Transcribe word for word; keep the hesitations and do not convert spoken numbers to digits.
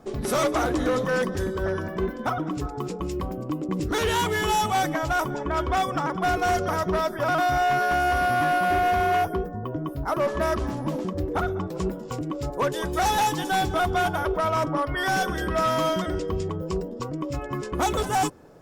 Somebody okekele. Mire mire wakala na bauna bala na babia. Alokaku. Odi pele na baba na bala kwa mire mire.